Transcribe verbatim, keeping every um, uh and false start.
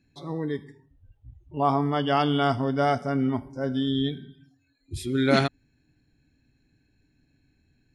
رسولك اللهم اجعلنا هداة مهتدين. بسم الله